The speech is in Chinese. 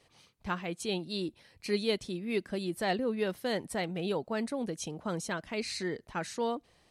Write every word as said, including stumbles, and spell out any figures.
他还建议职业体育可以在六月份在没有观众的情况下开始。他说